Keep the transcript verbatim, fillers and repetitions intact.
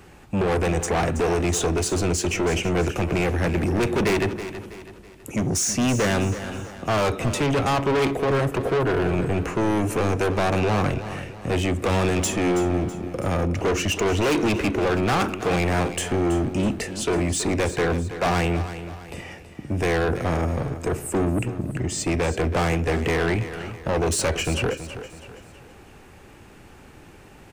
more than its liability. So this isn't a situation where the company ever had to be liquidated. You will see them uh, continue to operate quarter after quarter and improve uh, their bottom line. As you've gone into uh, grocery stores lately, people are not going out to eat, so you see that they're buying their uh, their food. You see that they're buying their dairy. All those sections are